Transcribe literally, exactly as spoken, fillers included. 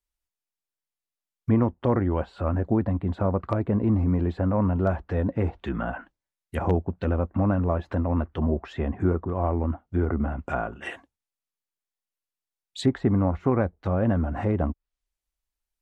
Minut torjuessaan he kuitenkin saavat kaiken inhimillisen onnen lähteen ehtymään ja houkuttelevat monenlaisten onnettomuuksien hyökyaallon vyörymään päälleen. Siksi minua surettaa enemmän heidän